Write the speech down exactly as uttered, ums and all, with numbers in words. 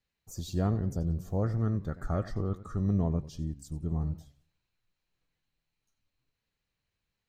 sich Young in seinen Forschungen der Cultural Criminology zugewandt.